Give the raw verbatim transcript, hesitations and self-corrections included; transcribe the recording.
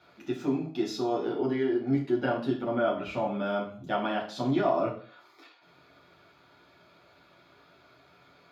Det funkis och, och det är mycket den typen av möbler som eh, Gamma Jackson gör.